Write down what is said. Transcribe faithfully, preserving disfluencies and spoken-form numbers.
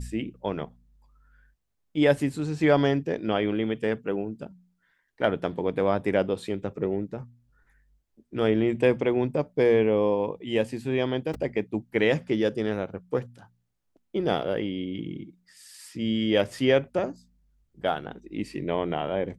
¿Sí o no? Y así sucesivamente, no hay un límite de preguntas. Claro, tampoco te vas a tirar doscientas preguntas. No hay límite de preguntas, pero... Y así sucesivamente hasta que tú creas que ya tienes la respuesta. Y nada, y si aciertas, ganas. Y si no, nada, eres